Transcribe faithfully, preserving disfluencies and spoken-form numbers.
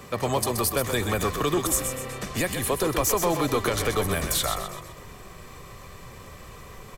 za pomocą dostępnych metod produkcji. Jaki fotel pasowałby do każdego wnętrza?